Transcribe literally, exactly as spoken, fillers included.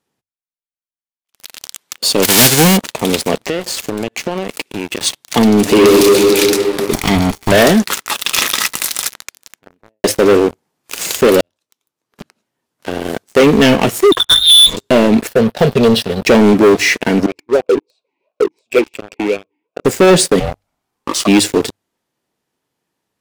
So the measurement comes like this from Medtronic. You just unpeel uh, there. There's the little filler uh, thing. Now I think um, from Pumping Insulin, John Walsh and Rick Rhodes, it's the first thing that's useful to